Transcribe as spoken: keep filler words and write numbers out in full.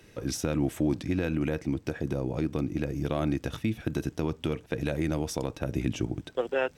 إرسال وفود إلى الولايات المتحدة وأيضا إلى إيران لتخفيف حدة التوتر، فإلى أين وصلت هذه الجهود؟ بغداد